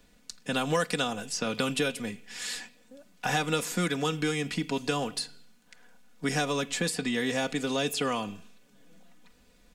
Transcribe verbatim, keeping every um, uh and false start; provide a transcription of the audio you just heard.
And I'm working on it, so don't judge me. I have enough food and one billion people don't. We have electricity. Are you happy the lights are on?